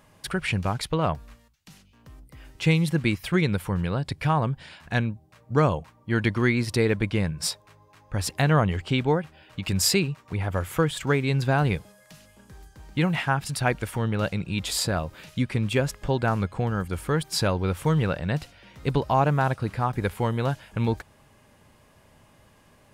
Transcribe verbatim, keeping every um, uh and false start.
description box below. Change the B three in the formula to column and row your degrees data begins. Press Enter on your keyboard. You can see we have our first radians value. You don't have to type the formula in each cell. You can just pull down the corner of the first cell with a formula in it. It will automatically copy the formula and will